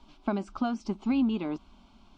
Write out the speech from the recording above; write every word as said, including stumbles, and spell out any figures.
from as close to three meters